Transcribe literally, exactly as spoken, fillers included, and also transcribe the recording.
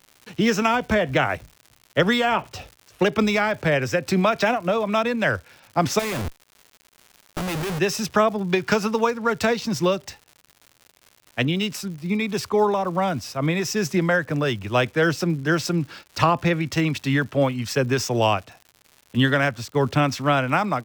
He is an iPad guy. Every out, flipping the iPad. Is that too much? I don't know. I'm not in there. I'm saying, I mean, this is probably because of the way the rotations looked. And you need some, you need to score a lot of runs. I mean, this is the American League. Like, there's some there's some top-heavy teams, to your point. You've said this a lot. And you're going to have to score tons of runs. And I'm not